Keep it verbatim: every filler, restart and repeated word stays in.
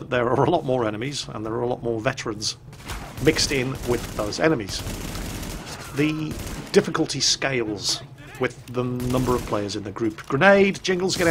there are a lot more enemies, and there are a lot more veterans mixed in with those enemies. The difficulty scales with the number of players in the group. Grenade, Jingles, get